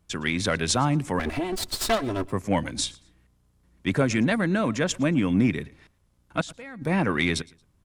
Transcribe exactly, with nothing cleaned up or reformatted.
Accessories are designed for enhanced cellular performance. Because you never know just when you'll need it, a spare battery is